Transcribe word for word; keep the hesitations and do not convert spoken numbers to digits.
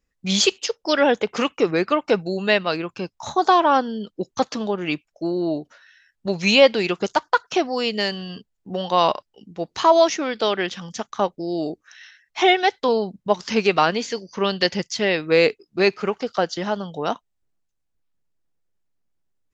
미식 축구를 할 때 그렇게 왜 그렇게 몸에 막 이렇게 커다란 옷 같은 거를 입고 뭐 위에도 이렇게 딱딱해 보이는 뭔가 뭐 파워 숄더를 장착하고 헬멧도 막 되게 많이 쓰고 그런데 대체 왜, 왜 그렇게까지 하는 거야?